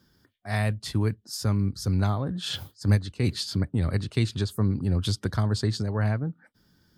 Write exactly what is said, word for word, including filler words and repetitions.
add to it some some knowledge, some education, some you know education just from you know just the conversation that we're having.